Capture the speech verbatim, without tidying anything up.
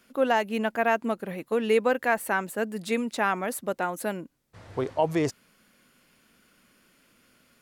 को लागि नकारात्मक रहेको लेबरका सांसद जिम चामर्स बताउँछन्। We obviously